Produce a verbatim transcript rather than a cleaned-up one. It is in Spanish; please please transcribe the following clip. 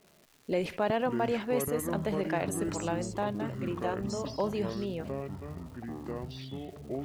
Le dispararon Le varias dispararon veces antes de caerse por la ventana, gritando "¡Oh Dios mío!